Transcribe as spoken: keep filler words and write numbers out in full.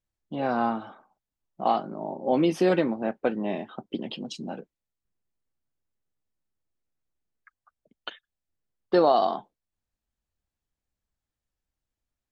いやー、あの、お水よりもやっぱりね、ハッピーな気持ちになる。では、